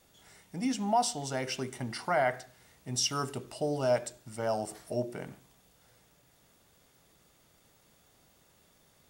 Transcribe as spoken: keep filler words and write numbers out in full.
And these muscles actually contract and serve to pull that valve open.